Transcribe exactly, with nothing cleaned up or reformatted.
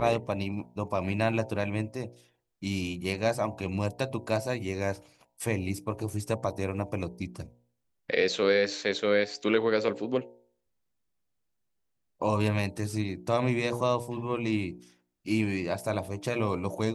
la dopani- dopamina naturalmente y llegas, aunque muerta a tu casa, llegas feliz porque fuiste a patear una pelotita. Eso es, eso es. ¿Tú le juegas al fútbol? Obviamente, sí, toda mi vida he jugado fútbol y, y hasta la fecha lo, lo juego.